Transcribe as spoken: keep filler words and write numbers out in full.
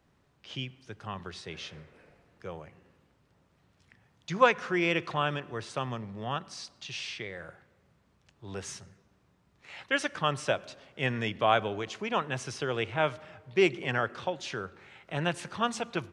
Keep the conversation going. Do I create a climate where someone wants to share? Listen. There's a concept in the Bible which we don't necessarily have big in our culture, and that's the concept of